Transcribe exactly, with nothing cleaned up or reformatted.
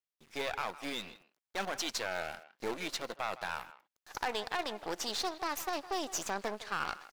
约奥运。央广记者刘玉秋的报道。二零二零国际盛大赛会即将登场，